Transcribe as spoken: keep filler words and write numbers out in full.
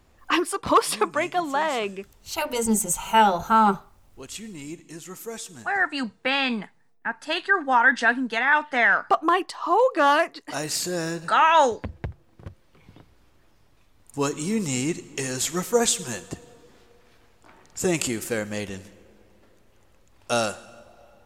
I'm supposed to break a leg. Show business is hell, huh? What you need is refreshment. Where have you been? Now take your water jug and get out there. But my toga... I said... Go! What you need is refreshment. Thank you, fair maiden. Uh,